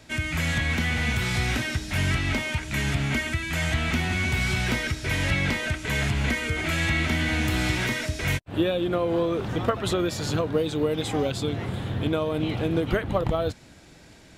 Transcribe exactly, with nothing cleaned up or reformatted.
Yeah, you know, well, the purpose of this is to help raise awareness for wrestling, you know, and, and the great part about it is